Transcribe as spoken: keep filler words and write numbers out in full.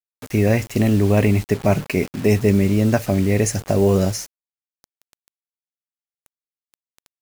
actividades tienen lugar en este parque, desde meriendas familiares hasta bodas.